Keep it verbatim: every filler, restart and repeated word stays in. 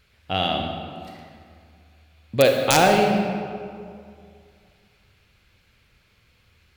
Um, but I